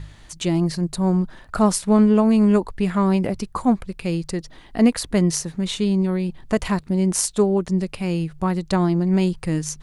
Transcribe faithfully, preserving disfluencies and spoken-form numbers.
James and Tom cast one longing look behind at the complicated and expensive machinery that had been installed in the cave by the diamond makers,